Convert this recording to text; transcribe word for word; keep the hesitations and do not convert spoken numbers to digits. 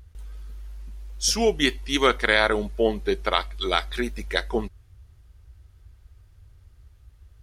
Suo obiettivo è creare un ponte tra la critica contemporanea